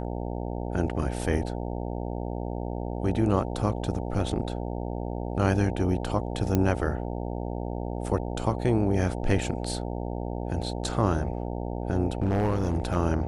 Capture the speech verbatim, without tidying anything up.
and my fate. We do not talk to the present, neither do we talk to the never. For talking we have patience, and time, and more than time.